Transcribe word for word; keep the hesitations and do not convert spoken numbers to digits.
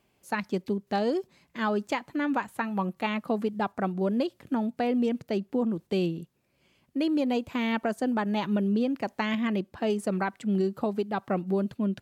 សាសជាទូទៅឲ្យចាក់ថ្នាំវ៉ាក់សាំងបង្ការ កូវីដ ដប់ប្រាំបួន នេះក្នុងពេលមានផ្ទៃពោះនោះទេនេះមានន័យថាប្រសិនបើអ្នកមិនមានកត្តាហានិភ័យសម្រាប់ជំងឺ កូវីដ ដប់ប្រាំបួន ធ្ងន់